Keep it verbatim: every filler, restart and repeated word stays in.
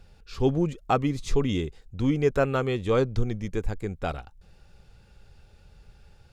সবুজ আবির ছড়িয়ে দুই নেতার নামে জয়ধ্বনি দিতে থাকেন তারা